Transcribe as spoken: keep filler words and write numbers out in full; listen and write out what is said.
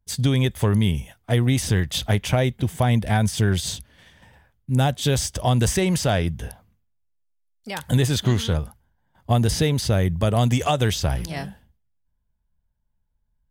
doing it for me. I research. I try to find answers, not just on the same side. Yeah. And this is crucial. Mm-hmm. On the same side, but on the other side. Yeah.